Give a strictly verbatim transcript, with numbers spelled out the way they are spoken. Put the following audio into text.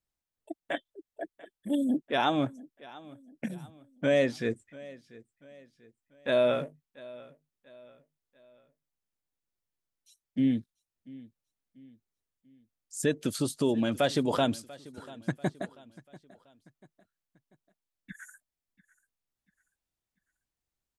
يا عم ماشي. اه. امم ست فصوص توم ما ينفعش يبقوا خمسة.